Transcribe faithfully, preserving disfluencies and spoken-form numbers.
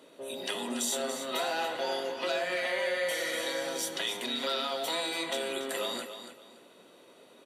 You know the sunlight won't last, making my way to the gun.